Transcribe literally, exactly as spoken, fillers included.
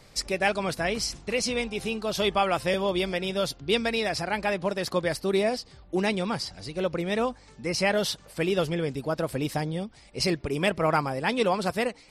¿Qué tal? ¿Cómo estáis? tres y veinticinco, soy Pablo Acebo, bienvenidos, bienvenidas. Arranca Deportes Cope Asturias un año más, así que lo primero, desearos feliz dos mil veinticuatro, feliz año. Es el primer programa del año y lo vamos a hacer